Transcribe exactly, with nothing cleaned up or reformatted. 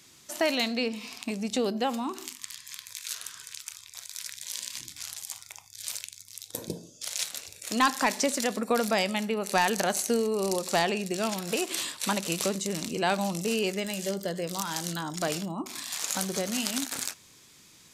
వస్తాయిలేండి, ఇది చూద్దాము. నాకు కట్ చేసేటప్పుడు కూడా భయం అండి, ఒకవేళ డ్రెస్సు ఒకవేళ ఇదిగా ఉండి మనకి కొంచెం ఇలాగ ఉండి ఏదైనా ఇదవుతుందేమో అన్న భయము. అందుకని